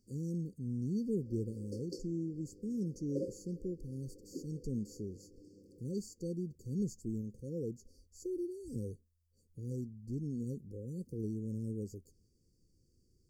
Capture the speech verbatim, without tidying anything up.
And neither did I to respond to simple past sentences. I studied chemistry in college, so did I. I didn't like broccoli when I was a kid.